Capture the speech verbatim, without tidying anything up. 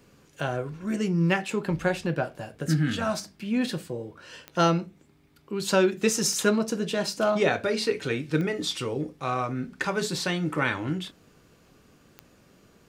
uh, really natural compression about that. That's mm-hmm. just beautiful. Um, so this is similar to the Jester? Yeah, basically the Minstrel um, covers the same ground.